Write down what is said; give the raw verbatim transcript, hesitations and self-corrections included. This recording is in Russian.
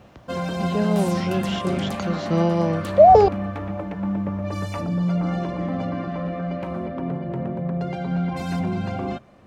Я уже все сказал.